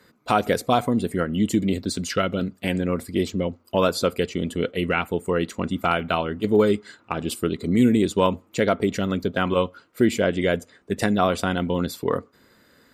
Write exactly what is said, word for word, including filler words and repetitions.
podcast platforms. If you're on YouTube and you hit the subscribe button and the notification bell, all that stuff gets you into a raffle for a twenty-five dollars giveaway uh, just for the community as well. Check out Patreon, linked up down below. Free strategy guides, the ten dollars sign-on bonus for